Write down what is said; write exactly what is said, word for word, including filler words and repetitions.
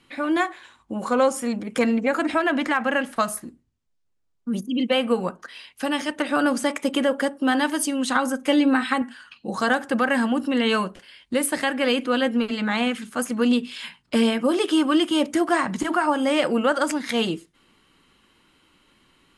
الحقنة وخلاص، اللي كان اللي بياخد الحقنة بيطلع بره الفصل ويسيب الباقي جوه. فانا خدت الحقنه وساكته كده وكاتمه نفسي ومش عاوزه اتكلم مع حد، وخرجت بره هموت من العياط. لسه خارجه لقيت ولد من اللي معايا في الفصل بيقول لي آه بقول لك ايه بقول لك ايه بتوجع بتوجع ولا ايه، والواد اصلا خايف.